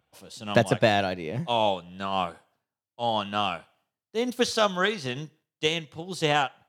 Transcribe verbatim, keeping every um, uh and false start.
office. And I'm That's like, a bad idea. Oh, no. Oh, no. Then for some reason, Dan pulls out